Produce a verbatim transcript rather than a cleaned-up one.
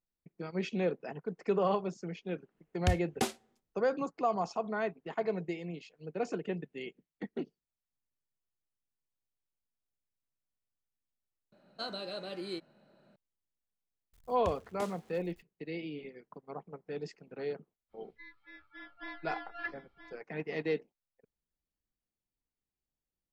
كنت مش نيرد يعني، كنت كده اه بس مش نيرد، كنت اجتماعي جدا. طبيعي بنطلع مع اصحابنا عادي، دي حاجه ما تضايقنيش، المدرسه اللي كانت بتضايقني. اه طلعنا بتهيألي في ابتدائي، كنا رحنا بتهيألي اسكندريه. أو لا، كانت كانت اعدادي.